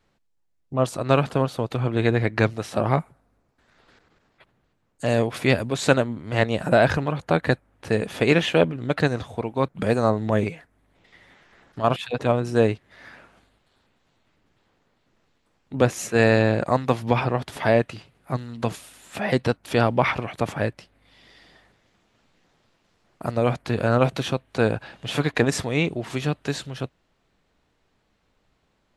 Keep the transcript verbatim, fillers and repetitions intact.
مرسى، انا رحت مرسى مطروح قبل كده، كانت جامده الصراحه. آه وفيها، بص انا م- يعني على اخر مره رحتها كانت فقيره شويه بالمكان، الخروجات بعيدا عن الميه. ما اعرفش دلوقتي عامل ازاي. بس آه انضف بحر رحت في حياتي، انضف حتت فيها بحر رحتها في حياتي. انا رحت انا رحت شط، مش فاكر كان اسمه ايه، وفي شط اسمه شط.